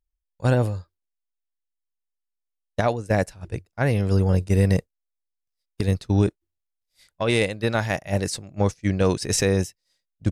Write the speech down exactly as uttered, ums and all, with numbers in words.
Whatever. That was that topic. I didn't really want to get in it, get into it. Oh yeah, and then I had added some more few notes. It says, do